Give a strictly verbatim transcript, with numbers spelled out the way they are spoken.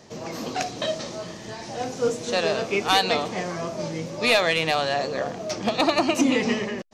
That's so stupid. Shut up. Okay, I know. We already know that, girl.